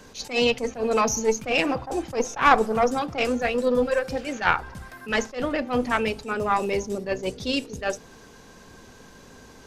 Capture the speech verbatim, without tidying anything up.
A gente tem a questão do nosso sistema, como foi sábado, nós não temos ainda o número atualizado, mas pelo levantamento manual mesmo das equipes, das